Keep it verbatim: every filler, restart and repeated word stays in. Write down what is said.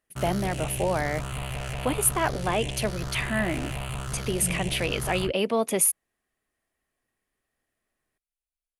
Been there before. What is that like to return to these countries? Are you able to s